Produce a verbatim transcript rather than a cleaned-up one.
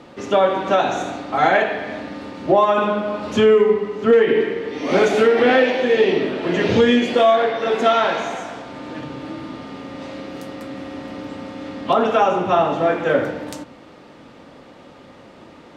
Start the test, all right? One, two, three. Mister Mathy, would you please start the test? one hundred thousand pounds right there.